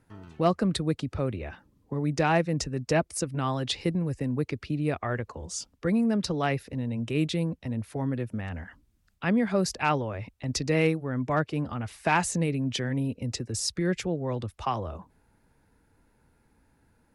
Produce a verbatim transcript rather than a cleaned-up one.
Welcome to Wikipedia, where we dive into the depths of knowledge hidden within Wikipedia articles, bringing them to life in an engaging and informative manner. I'm your host, Alloy, and today we're embarking on a fascinating journey into the spiritual world of Palo.